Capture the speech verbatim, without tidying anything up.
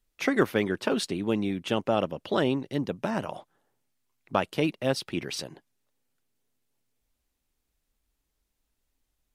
Trigger Finger Toasty When You Jump Out of a Plane into Battle by Kate S. Peterson.